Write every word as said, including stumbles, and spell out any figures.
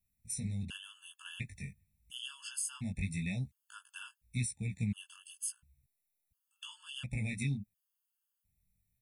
Самоудаленные проекты. И я уже сам определял, когда и сколько мне трудиться. Дома я проводил